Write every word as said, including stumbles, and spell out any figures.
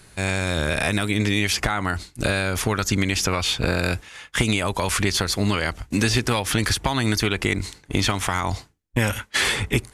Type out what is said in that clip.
Uh, en ook in de Eerste Kamer, uh, voordat hij minister was, uh, ging hij ook over dit soort onderwerpen. Er zit wel flinke spanning natuurlijk in, in zo'n verhaal. Ja, ik,